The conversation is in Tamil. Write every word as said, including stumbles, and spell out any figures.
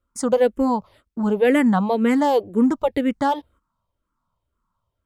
சுடறப்போ ஒருவேளை நம்ம மேல குண்டு பட்டுவிட்டால்?